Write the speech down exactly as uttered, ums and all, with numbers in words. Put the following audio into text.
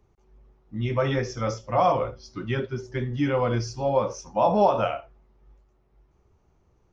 Не боясь расправы, студенты скандировали слово «Свобода!».